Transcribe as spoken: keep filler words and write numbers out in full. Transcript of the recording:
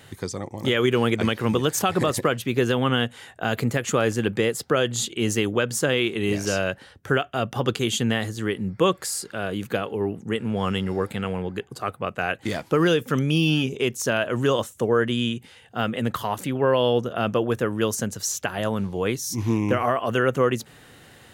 because I don't want to. Yeah, we don't want to get the I, microphone, but let's talk about Sprudge because I want to uh, contextualize it a bit. Sprudge is a website. It is yes. a, a publication that has written books. Uh, you've got or written one and you're working on one. We'll, get, we'll talk about that. Yeah. But really, for me, it's uh, a real authority um, in the coffee world, uh, but with a real sense of style and voice. Mm-hmm. There are other authorities.